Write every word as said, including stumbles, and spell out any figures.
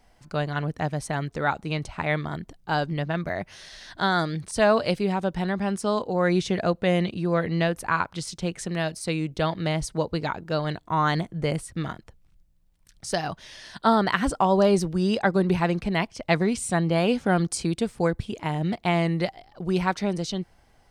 going on with F S M throughout the entire month of November. Um, so if you have a pen or pencil, or you should open your notes app just to take some notes so you don't miss what we got going on this month. So, um, as always, we are going to be having Connect every Sunday from two to four p.m. and we have transitioned